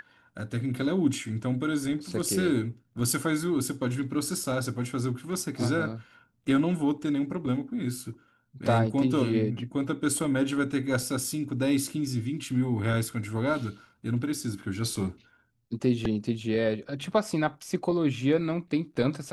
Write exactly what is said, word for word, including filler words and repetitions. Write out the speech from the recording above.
A técnica ela é útil. Então, por exemplo, Saquei. você você faz o, você pode me processar, você pode fazer o que você quiser. Aham. Eu não vou ter nenhum problema com isso. É, Tá, enquanto, entendi. É, tipo, enquanto a pessoa média vai ter que gastar cinco, dez, quinze, vinte mil reais com advogado, eu não preciso, porque eu já sou. entendi, entendi. É, é, tipo assim, na psicologia não tem tanta